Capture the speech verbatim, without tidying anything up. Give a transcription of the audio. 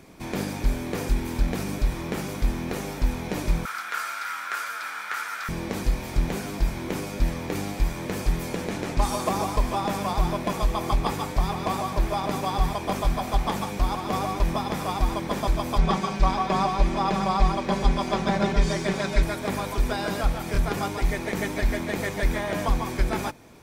Cause I'm